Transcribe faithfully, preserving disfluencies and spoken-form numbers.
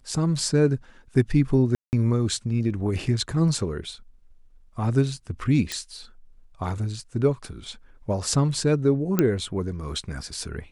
Some said the people they most needed were his counselors, others the priests, others the doctors, while some said the warriors were the most necessary.